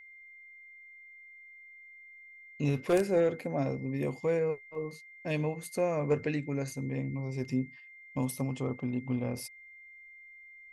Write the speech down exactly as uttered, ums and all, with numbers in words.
Después, a ver qué más, videojuegos. A mí me gusta ver películas también, no sé si a ti me gusta mucho ver películas.